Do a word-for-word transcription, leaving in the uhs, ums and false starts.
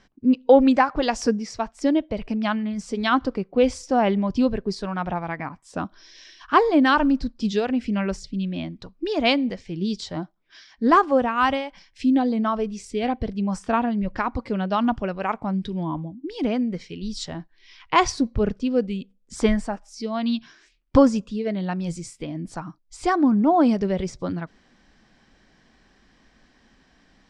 o mi dà quella soddisfazione perché mi hanno insegnato che questo è il motivo per cui sono una brava ragazza. Allenarmi tutti i giorni fino allo sfinimento mi rende felice. Lavorare fino alle nove di sera per dimostrare al mio capo che una donna può lavorare quanto un uomo mi rende felice. È supportivo di sensazioni positive nella mia esistenza. Siamo noi a dover rispondere a